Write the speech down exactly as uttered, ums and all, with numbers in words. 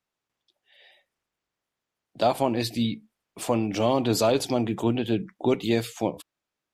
Davon ist die von Jean de Salzmann gegründete Gurdjieff